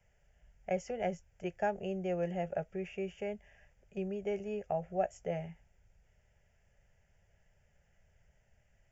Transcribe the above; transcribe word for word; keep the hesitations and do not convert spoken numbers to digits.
as soon as they come in they will have appreciation immediately of what's there.